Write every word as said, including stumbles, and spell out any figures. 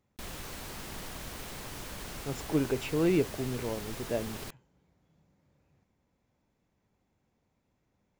А сколько человек умерло на Титанике?